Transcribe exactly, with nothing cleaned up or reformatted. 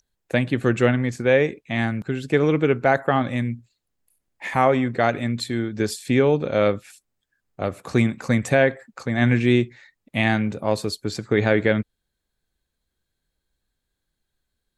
Thank you for joining me today. And could you just get a little bit of background in how you got into this field of of clean clean tech, clean energy, and also specifically how you got into